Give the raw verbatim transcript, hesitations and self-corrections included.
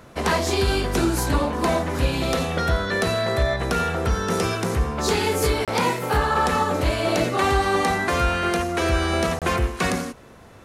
Agis, tous l'ont compris. Jésus est fort et bon.